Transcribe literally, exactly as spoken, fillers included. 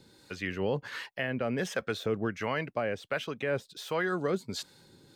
as usual. And on this episode, we're joined by a special guest, Sawyer Rosenstein.